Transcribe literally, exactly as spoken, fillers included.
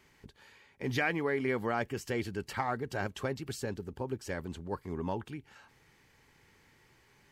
In January, Leo Varadkar stated a target to have twenty percent of the public servants working remotely.